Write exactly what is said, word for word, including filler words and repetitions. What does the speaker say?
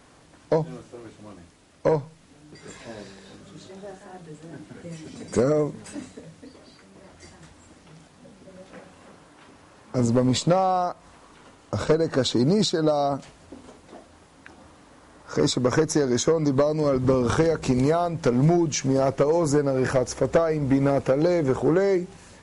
או, או. טוב. אז במשנה, החלק השני שלה, אחרי שבחצי הראשון דיברנו על דרכי הקניין, תלמוד, שמיעת האוזן, עריכת שפתיים, בינת הלב וכו',